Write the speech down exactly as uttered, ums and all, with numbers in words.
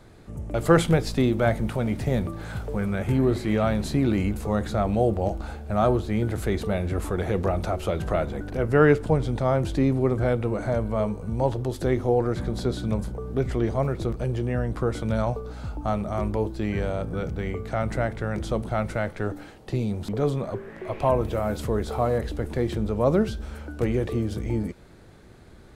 I first met Steve back in twenty ten when uh, he was the I N C lead for ExxonMobil and I was the interface manager for the Hebron Topsides project. At various points in time, Steve would have had to have um, multiple stakeholders consisting of literally hundreds of engineering personnel on, on both the, uh, the, the contractor and subcontractor teams. He doesn't ap apologize for his high expectations of others, but yet he's, he,